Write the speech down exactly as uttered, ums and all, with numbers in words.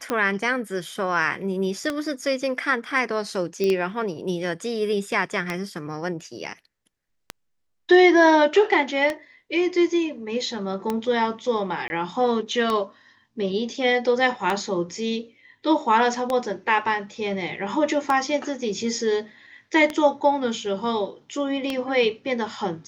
突然这样子说啊，你你是不是最近看太多手机，然后你你的记忆力下降，还是什么问题呀？对的，就感觉因为最近没什么工作要做嘛，然后就每一天都在划手机，都划了差不多整大半天呢，然后就发现自己其实在做工的时候注意力会变得很